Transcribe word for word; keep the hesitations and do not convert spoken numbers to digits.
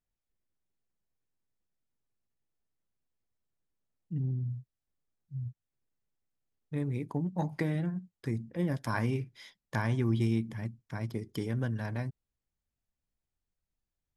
Ừ. Ừ. Em nghĩ cũng ok đó, thì ấy là tại tại dù gì tại tại chị, chị em mình là đang